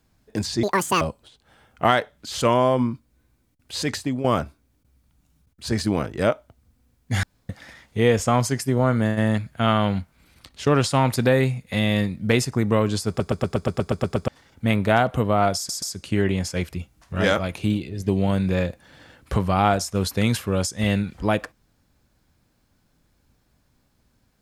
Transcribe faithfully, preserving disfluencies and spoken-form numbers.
and see ourselves. All right, Psalm sixty-one. sixty-one, yep. Yeah, Psalm sixty-one, man. Um, shorter psalm today, and basically, bro, just a th- th- th- th- th- th- th- th- man, God provides security and safety, right? Yep. Like he is the one that provides those things for us. And like